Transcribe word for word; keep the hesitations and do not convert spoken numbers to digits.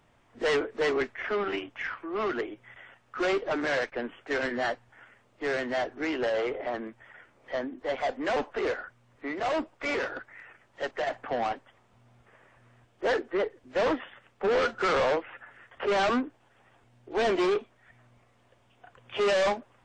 They they were truly, truly great Americans during that during that relay, and and they had no fear, no fear at that point. They're, they're, those four girls, Kim, Wendy, Jill,